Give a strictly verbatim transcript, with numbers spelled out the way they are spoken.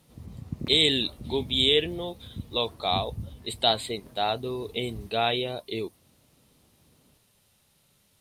El gobierno local está sentado en Gaia Eu.